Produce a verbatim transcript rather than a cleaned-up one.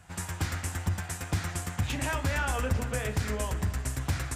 You can help me out a little bit if you want.